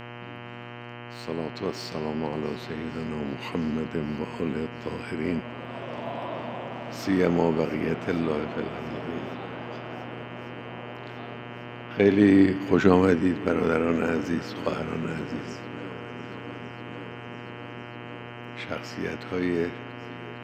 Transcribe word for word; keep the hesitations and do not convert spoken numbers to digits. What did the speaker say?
الصلاة والسلام على سيدنا محمد وآله الطاهرين سیما بقیت الله فی الارض. خیلی خوش آمدید برادران عزیز، خواهران عزیز. شخصیت های